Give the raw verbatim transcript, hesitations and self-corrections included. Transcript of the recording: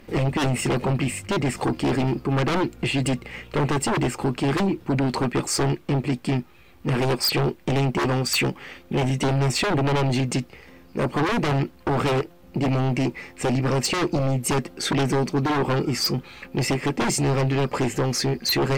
Une qualifie la complicité d'escroquerie pour Madame Judith. Tentative d'escroquerie pour d'autres personnes impliquées. La réaction et l'intervention. La détermination de Madame Judith. La première dame aurait demandé sa libération immédiate sous les ordres de Laurent Husson. Le secrétaire général de la présidence serait